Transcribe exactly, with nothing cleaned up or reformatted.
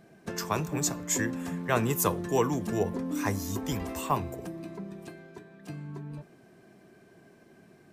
传统小吃，让你走过路过还一定胖过。